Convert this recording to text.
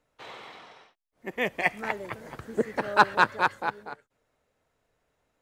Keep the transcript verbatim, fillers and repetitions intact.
Vale, sí, sí, claro,